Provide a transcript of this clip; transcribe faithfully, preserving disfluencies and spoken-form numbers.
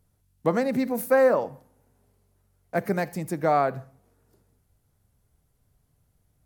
But many people fail at connecting to God.